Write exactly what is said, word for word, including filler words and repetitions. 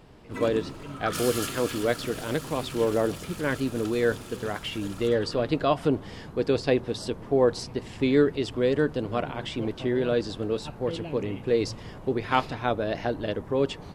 Provided uh, both in County Wexford and across rural Ireland, people aren't even aware that they're actually there. So I think often with those type of supports, the fear is greater than what actually materialises when those supports are put in place. But we have to have a health-led approach.